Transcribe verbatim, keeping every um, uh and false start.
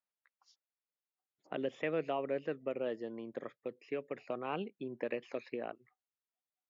A les seves obres es barregen introspecció personal i interès social.